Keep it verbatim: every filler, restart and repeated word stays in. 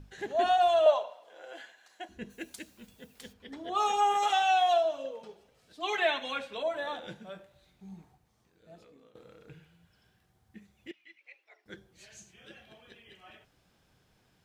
Whoa! Whoa! Slow down, boy. Slow down. Uh, that's good.